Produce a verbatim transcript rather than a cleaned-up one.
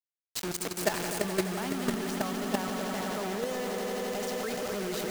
to success and reminding yourself about that as frequently as you